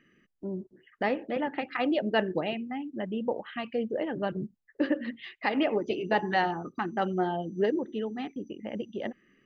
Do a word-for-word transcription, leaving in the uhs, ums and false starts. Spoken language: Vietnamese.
Ừ. Đấy, đấy là cái khái niệm gần của em đấy, là đi bộ hai cây rưỡi là gần. Khái niệm của chị gần là khoảng tầm ờ, dưới một ki lô mét thì chị sẽ định nghĩa.